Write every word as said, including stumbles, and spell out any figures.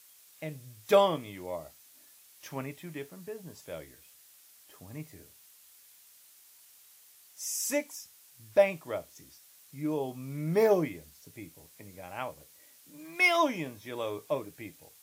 and dumb you are. twenty-two different business failures. twenty-two. Six bankruptcies. You owe millions to people, and you got out of it. Millions you owe to people,